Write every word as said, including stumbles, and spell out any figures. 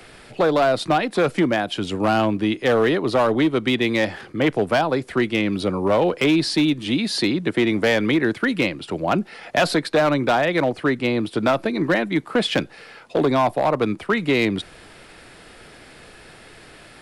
Play last night, a few matches around the area. It was Arweva beating uh, Maple Valley three games in a row. A C G C defeating Van Meter three games to one. Essex downing Diagonal three games to nothing. And Grandview Christian holding off Audubon three games